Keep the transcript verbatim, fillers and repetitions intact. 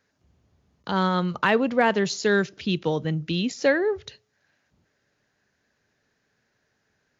Um, I would rather serve people than be served.